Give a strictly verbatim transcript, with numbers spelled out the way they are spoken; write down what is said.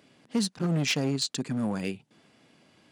His pony chaise took him away.